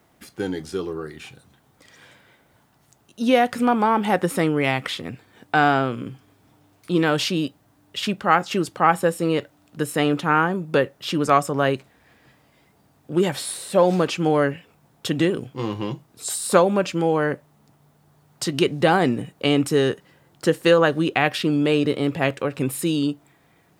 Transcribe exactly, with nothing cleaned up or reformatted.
than exhilaration. Yeah, because my mom had the same reaction. Um, you know, she she pro- she was processing it the same time, but she was also like, we have so much more to do, mm-hmm. so much more to get done, and to to feel like we actually made an impact or can see